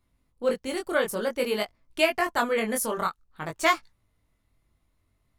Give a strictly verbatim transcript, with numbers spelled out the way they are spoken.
ஒரு திருக்குறள் சொல்லத் தெரியல, கேட்டா தமிழன்னு சொல்றான். அடச்சே.